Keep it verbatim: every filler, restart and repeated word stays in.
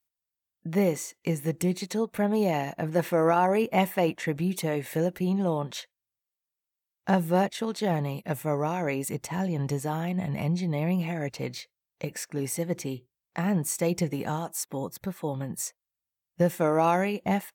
This is the digital premiere of the Ferrari F eight Tributo Philippine launch. A virtual journey of Ferrari's Italian design and engineering heritage, exclusivity, and state-of-the-art sports performance. The Ferrari F